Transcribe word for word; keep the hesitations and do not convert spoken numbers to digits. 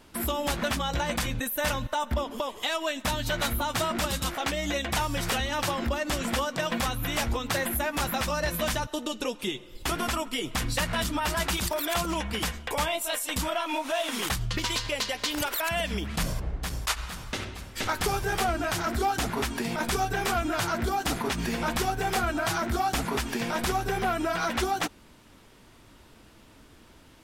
Som até uma like disseram tá bom, bom. Eu então já dançava bué, na família então me estranhavam bué. Nos bodes eu fazia acontecer, mas agora é só já tudo truque. Tudo truque, já estás malaki com meu look. Com essa segura-me o game, beat quente aqui no A K M. Acorda mana, acorda, acorda mana, acorda, acorda mana, acorda, acorda mana, acorda.